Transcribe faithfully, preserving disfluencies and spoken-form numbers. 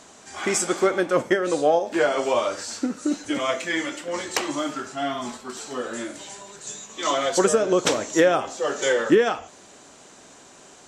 piece of equipment over here in the wall? Yeah, it was. You know, I came at twenty-two hundred pounds per square inch. You know, and I what started, does that look like? Yeah. Start there. Yeah.